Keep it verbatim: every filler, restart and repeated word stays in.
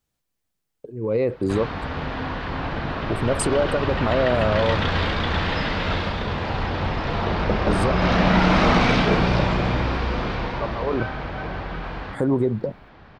روايات بالظبط. وفي نفس الوقت اخدك معايا اه. بالظبط. طب هقول لك. حلو جدا.